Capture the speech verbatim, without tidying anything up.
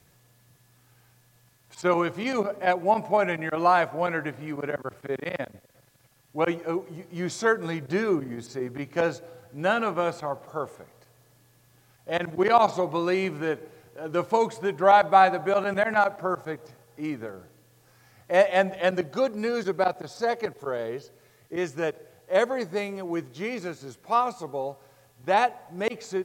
So if you, at one point in your life, wondered if you would ever fit in, well, you, you certainly do, you see, because none of us are perfect. And we also believe that the folks that drive by the building, they're not perfect either. And, and, and the good news about the second phrase is that everything with Jesus is possible. That makes it